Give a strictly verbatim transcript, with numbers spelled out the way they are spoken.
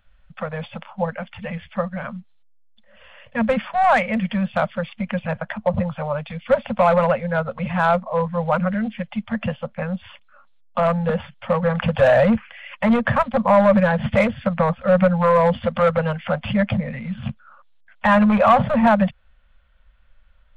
for their support of today's program. Now, before I introduce our first speakers, I have a couple of things I want to do. First of all, I want to let you know that we have over one hundred fifty participants on this program today, and you come from all over the United States, from both urban, rural, suburban, and frontier communities. And we also have